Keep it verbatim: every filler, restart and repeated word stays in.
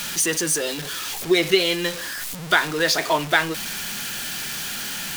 citizen within Bangladesh, like on Bangladesh.